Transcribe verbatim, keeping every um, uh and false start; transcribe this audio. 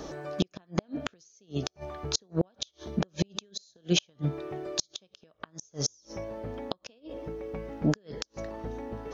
You can then proceed to watch the video solution to check your answers. Okay? Good.